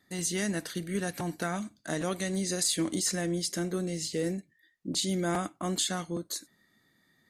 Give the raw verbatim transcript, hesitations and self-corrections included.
Indonésienne attribue l'attentat à l'organisation islamiste indonésienne Jemaah Ansharut.